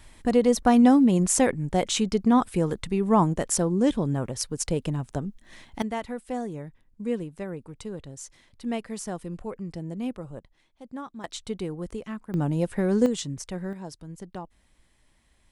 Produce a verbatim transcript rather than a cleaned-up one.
but it is by no means certain that she did not feel it to be wrong that so little notice was taken of them, and that her failure, really very gratuitous, to make herself important in the neighbourhood, had not much to do with the acrimony of her allusions to her husband's adoption.